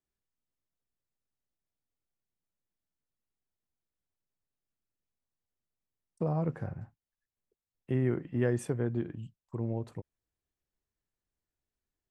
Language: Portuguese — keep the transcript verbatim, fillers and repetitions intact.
Claro, cara. E, e aí você vê de- por um outro